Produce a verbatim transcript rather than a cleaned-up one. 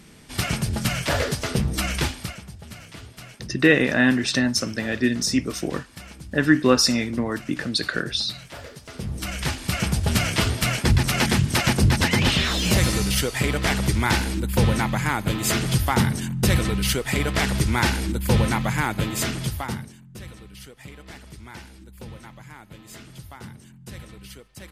Today I understand something I didn't see before. Every blessing ignored becomes a curse. Take a little trip, hater, back up your mind. Look forward, not behind, then you see what you find. Take a little trip, hater, back up your mind. Look forward, not behind, then you see what you find. Take a little trip, hater, back up your mind. Look forward, not behind, then you see what you find. Take a little trip, take